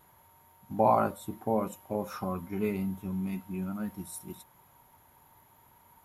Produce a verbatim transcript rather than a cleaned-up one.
Barrett supports offshore drilling to meet the United States